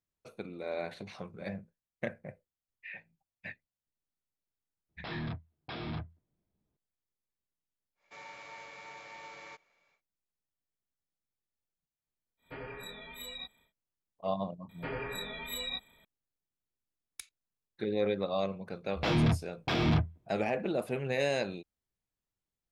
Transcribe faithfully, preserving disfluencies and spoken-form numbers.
في ال- في الحمام. اه كده رضا، اه المكتبة بتاعت الصياد. انا بحب الافلام اللي هي